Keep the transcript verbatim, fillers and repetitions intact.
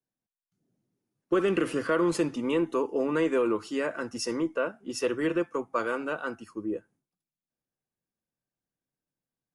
Pueden reflejar un sentimiento o una ideología antisemita y servir de propaganda antijudía.